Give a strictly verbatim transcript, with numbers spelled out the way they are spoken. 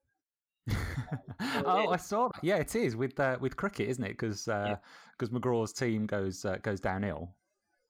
oh, I saw that. Yeah, it is with uh, with cricket, isn't it? Because because uh, yeah. McGraw's team goes uh, goes downhill.